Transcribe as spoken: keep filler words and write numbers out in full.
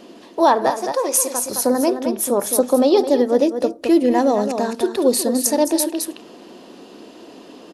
Guarda, se tu avessi fatto solamente un sorso, come io ti avevo detto più di una volta, tutto questo non sarebbe successo.